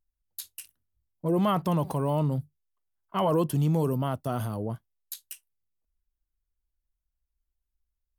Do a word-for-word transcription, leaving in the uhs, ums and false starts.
Oroma atọ nọkọrọ ọnụ, a wara otu n'ime oroma atọ ahụ awa.